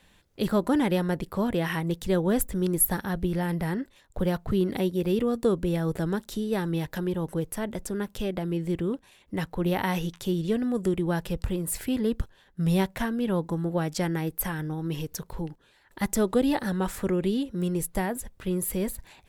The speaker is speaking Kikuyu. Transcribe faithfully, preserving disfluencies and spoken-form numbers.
Igongona rĩa mathiko rĩahanĩkire Westminster Abbey, London, kũrĩa Queen aigĩrĩirwo thũmbĩ ya ũthamaki ya mĩaka mĩrongo ĩtandatũ na kenda mĩthiru na kũrĩa ahikĩirio nĩ mũthuri wake Prince Philip mĩaka mĩrongo mũgwanja na ĩtano mĩhĩtũku. Atongoria a mabũrũri, ministers, princes,